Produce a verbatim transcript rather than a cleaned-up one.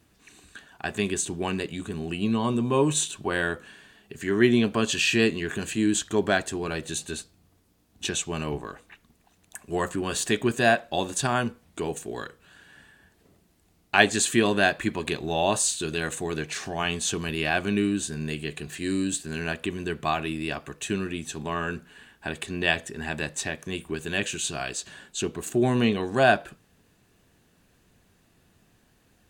I think it's the one that you can lean on the most, where if you're reading a bunch of shit and you're confused, go back to what I just just, just went over. Or if you want to stick with that all the time, go for it. I just feel that people get lost, so therefore they're trying so many avenues and they get confused and they're not giving their body the opportunity to learn how to connect and have that technique with an exercise. So performing a rep